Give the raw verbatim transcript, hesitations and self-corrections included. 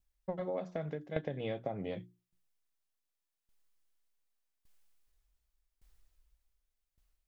Juego bastante entretenido también.